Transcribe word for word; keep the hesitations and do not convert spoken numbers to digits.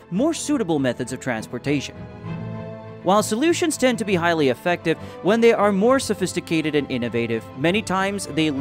more suitable methods of transportation. While solutions tend to be highly effective when they are more sophisticated and innovative, many times they